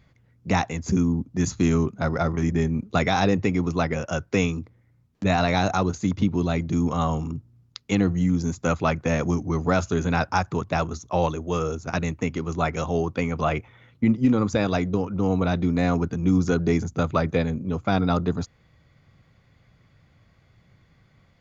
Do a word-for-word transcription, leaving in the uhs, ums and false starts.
got into this field. I, I really didn't like. I, I didn't think it was like a, a thing that like I, I would see people like do um interviews and stuff like that with, with wrestlers, and I, I thought that was all it was. I didn't think it was like a whole thing of like you you know what I'm saying, like doing doing what I do now with the news updates and stuff like that, and you know finding out different.